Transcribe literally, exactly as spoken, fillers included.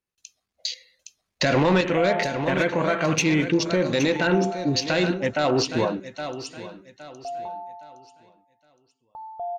Termometroek errekorrak hautsi dituzte denetan uztail eta abuztuan.